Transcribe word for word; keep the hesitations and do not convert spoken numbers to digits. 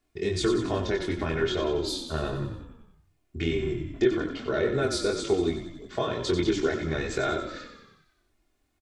in certain contexts, we find ourselves um, being different, right? And that's that's totally fine. So we just recognize that.